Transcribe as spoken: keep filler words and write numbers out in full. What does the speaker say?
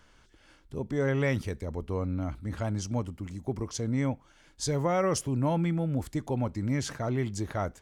το οποίο ελέγχεται από τον μηχανισμό του τουρκικού προξενείου σε βάρος του νόμιμου μουφτί Κομοτηνής Χαλίλ Τζιχάτ.